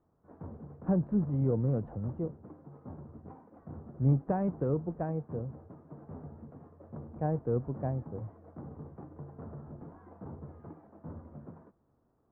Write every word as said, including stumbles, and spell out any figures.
看自己有没有成就，你该得不该得，该得不该得。